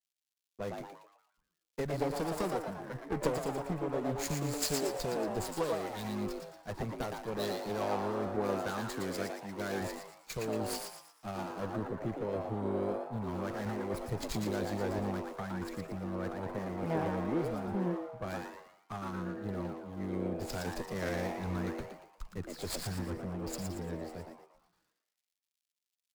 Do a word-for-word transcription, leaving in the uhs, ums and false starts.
Like, it is also the subject matter. It's also the people that you choose to, to display, and I think that's what it, it all really boils down to, is like you guys chose uh, a group of people who, you know, like I know it was pitched to you guys, you guys didn't like find these people and were like, okay, we're yeah. going to use them, mm-hmm. but, um, you know, you decided to air it, and like, it's just kind of like one of those things that are just like,